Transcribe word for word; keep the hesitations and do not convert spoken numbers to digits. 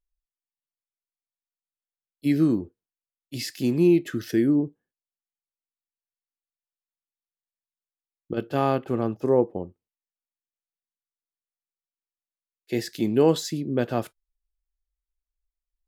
Ivu, iskini tu Theou, μετά των ανθρώπων, και σκηνώσει μετ' αυτών.